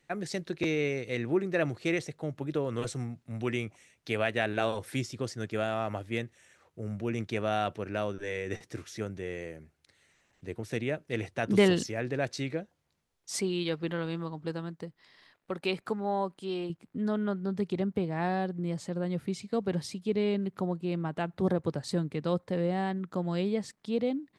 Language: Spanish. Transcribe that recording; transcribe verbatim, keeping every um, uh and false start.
cambio, siento que el bullying de las mujeres es como un poquito, no es un, un bullying que vaya al lado físico, sino que va más bien un bullying que va por el lado de destrucción de, de ¿cómo sería? El estatus Del, social de la chica. sí, yo opino lo mismo completamente. Porque es como que no, no, no te quieren pegar ni hacer daño físico, pero sí quieren como que matar tu reputación, que todos te vean como ellas quieren